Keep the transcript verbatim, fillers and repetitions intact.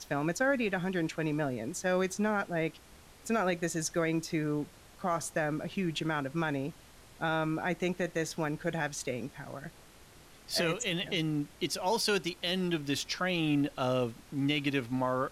film. It's already at one hundred twenty million, so it's not like it's not like this is going to cost them a huge amount of money. Um, I think that this one could have staying power. So, and, and, and it's also at the end of this train of negative mar-